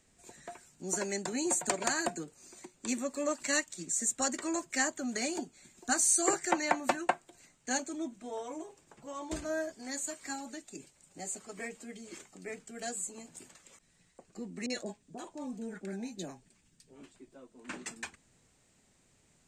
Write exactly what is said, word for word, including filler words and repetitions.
uns amendoins torrados e vou colocar aqui. Vocês podem colocar também paçoca mesmo, viu? Tanto no bolo como na, nessa calda aqui, nessa cobertura, coberturazinha aqui. Cobrir, ó, dá o pão duro pra mim, John. Onde que tá o pão duro?